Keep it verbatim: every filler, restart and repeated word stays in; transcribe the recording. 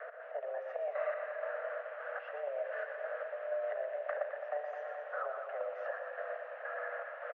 المسيح شايف إن بنتك أساس هو الكنيسة.